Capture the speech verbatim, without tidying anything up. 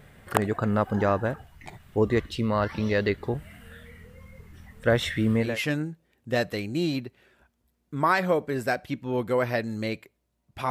ये जो खन्ना पंजाब है बहुत ही अच्छी मार्किंग है, देखो फ्रेश फीमेल है that they need. My hope is that people will go ahead and make